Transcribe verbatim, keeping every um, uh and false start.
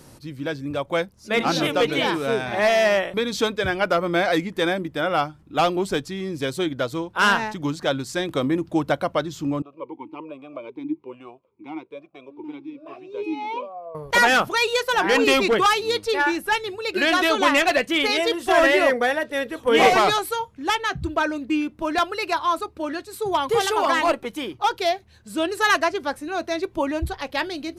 Ti village lingakwe. Mais eh mais son tenanga da mais ay tenen bitena la. La ngo seti nzeso idaso. Ti go jusqu'à le cinq mais nous kota kapadi sungon to mabo kontamna nganga ngatendi polio. Ngana tendi pengo popina di covid. Ta voyez ça la polio doit y ti bizani mule ki gaso la. Nganga da ti polio ngala tendi polio. Là na tumbalombi polio mule ki anso polio ti su wanko la. OK. Zoni ça la gati vacciner o tendi polio to akamengi